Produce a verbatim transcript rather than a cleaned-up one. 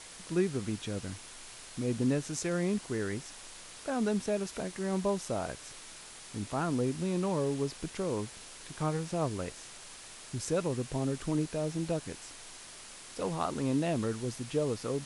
took leave of each other, made the necessary inquiries, found them satisfactory on both sides, and finally Leonora was betrothed to Carrizales, who settled upon her twenty thousand ducats. So hotly enamored was the jealous old